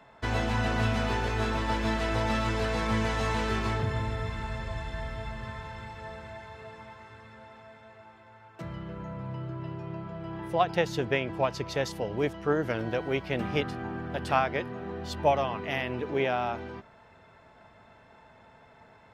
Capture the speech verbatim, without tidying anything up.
Flight tests have been quite successful. We've proven that we can hit a target spot on, and we are